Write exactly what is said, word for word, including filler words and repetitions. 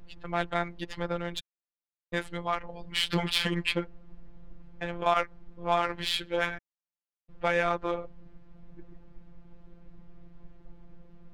İhtimal ben gitmeden önce Nezmi var olmuştum çünkü. Yani var varmış ve bayağı da